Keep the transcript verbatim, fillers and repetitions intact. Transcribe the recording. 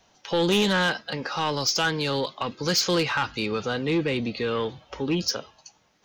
Paulina and Carlos Daniel are blissfully happy with their new baby girl, Polita.